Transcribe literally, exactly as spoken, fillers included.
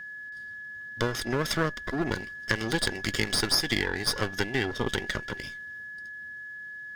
Both Northrop Grumman and Litton became subsidiaries of the new holding company.